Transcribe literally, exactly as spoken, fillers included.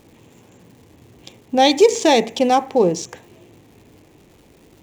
найди сайт кинопоиск